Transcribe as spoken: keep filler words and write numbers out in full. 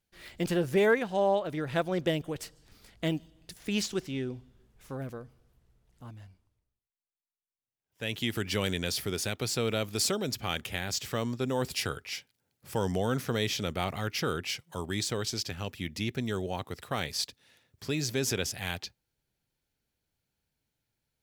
into the very hall of your heavenly banquet and to feast with you forever. Amen. Thank you for joining us for this episode of the Sermons Podcast from the North Church. For more information about our church or resources to help you deepen your walk with Christ, please visit us at